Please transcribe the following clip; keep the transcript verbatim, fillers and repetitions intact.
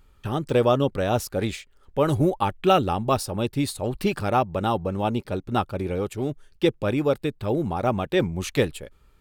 શાંત રહેવાનો પ્રયાસ કરીશ, પણ હું આટલા લાંબા સમયથી સૌથી ખરાબ બનાવ બનવાની કલ્પના કરી રહ્યો છું કે પરિવર્તિત થવું મારા માટે મુશ્કેલ છે.